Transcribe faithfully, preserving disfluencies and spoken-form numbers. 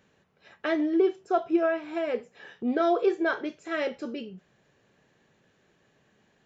and lift up your heads. Now is not the time to be